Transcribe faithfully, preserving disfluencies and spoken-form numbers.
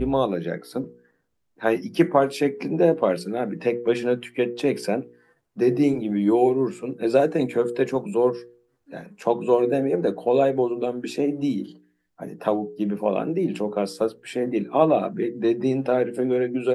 kimi alacaksın? Yani iki part şeklinde yaparsın abi. Tek başına tüketeceksen dediğin gibi yoğurursun. E zaten köfte çok zor, yani çok zor demeyeyim de kolay bozulan bir şey değil. Hani tavuk gibi falan değil. Çok hassas bir şey değil. Al abi, dediğin tarife göre güzel